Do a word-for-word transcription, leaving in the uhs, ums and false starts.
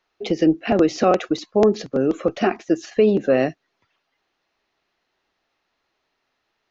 It is a parasite responsible for Texas fever.